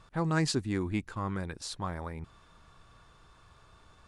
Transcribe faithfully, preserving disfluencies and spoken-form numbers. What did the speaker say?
"How nice of you," he commented, smiling.